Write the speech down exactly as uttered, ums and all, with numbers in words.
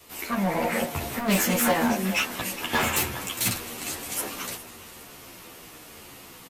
Oh, that makes me sad.